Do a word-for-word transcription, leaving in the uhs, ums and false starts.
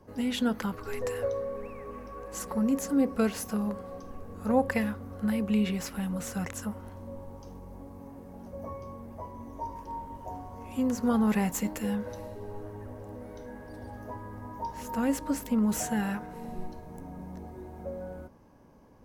Nežno tapkajte s konicami prstov roke najbližje svojemu srcu. In z mano recite: zdaj spustim vse,